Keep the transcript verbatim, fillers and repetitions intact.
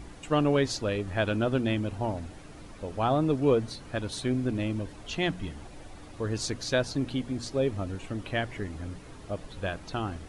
Each runaway slave had another name at home, but while in the woods had assumed the name of Champion for his success in keeping slave hunters from capturing him up to that time.